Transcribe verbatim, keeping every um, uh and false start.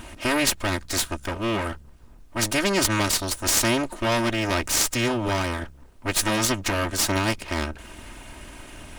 Harry's practice with the oar was giving his muscles the same quality like steel wire which those of Jarvis and Ike had.